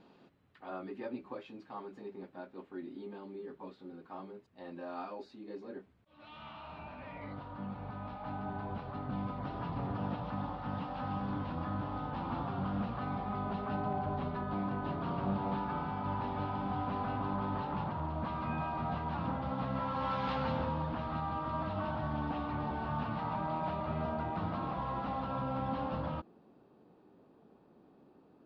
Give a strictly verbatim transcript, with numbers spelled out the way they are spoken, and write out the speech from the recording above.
Um, if you have any questions, comments, anything like that, feel free to email me or post them in the comments. And uh, I will see you guys later.